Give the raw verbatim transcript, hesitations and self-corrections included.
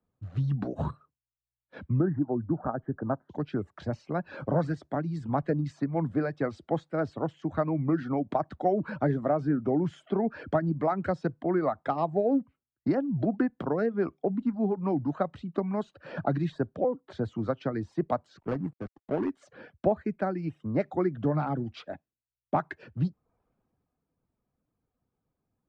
Výbuch. Mlživoj Ducháček nadskočil v křesle, rozespalý, zmatený Simon vyletěl z postele s rozsuchanou mlžnou patkou, až vrazil do lustru, paní Blanka se polila kávou, jen Buby projevil obdivuhodnou duchapřítomnost a když se po otřesu začaly sypat sklenice z polic, pochytal jich několik do náruče. Pak ví...